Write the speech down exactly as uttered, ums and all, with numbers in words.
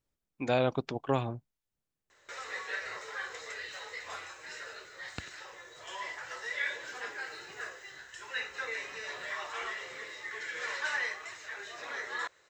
ده انا كنت بكرهها.